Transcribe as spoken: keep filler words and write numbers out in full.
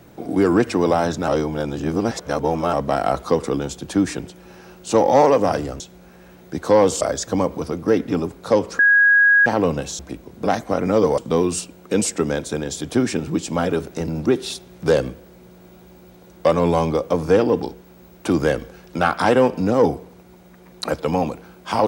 We are ritualized now, by our cultural institutions. So all of our young, because I come up with a great deal of cultural shallowness, people, black, white, and otherwise, those instruments and institutions which might have enriched them are no longer available to them. Now, I don't know at the moment how